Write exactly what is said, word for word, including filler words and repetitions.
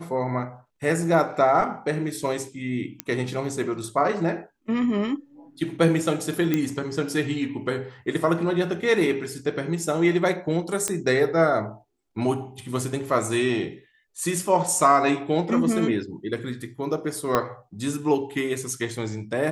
forma, resgatar permissões que, que a gente não recebeu dos pais, né? Uhum. Tipo, permissão de ser feliz, permissão de ser rico. per- Ele fala que não adianta querer, precisa ter permissão, e ele vai contra essa ideia da, mo- de que você tem que fazer, se esforçar, né, e contra você Uhum. mesmo. Ele acredita que quando a pessoa desbloqueia essas questões internas,